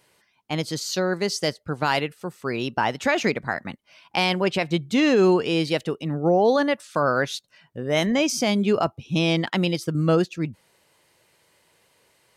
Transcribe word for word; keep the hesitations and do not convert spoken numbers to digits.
And it's a service that's provided for free by the Treasury Department. And what you have to do is you have to enroll in it first. Then they send you a PIN. I mean, it's the most ridiculous.